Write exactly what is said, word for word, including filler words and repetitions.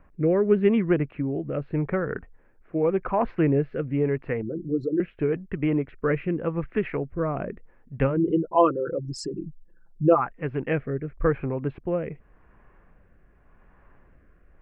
nor was any ridicule thus incurred, for the costliness of the entertainment was understood to be an expression of official pride, done in honor of the city, not as an effort of personal display.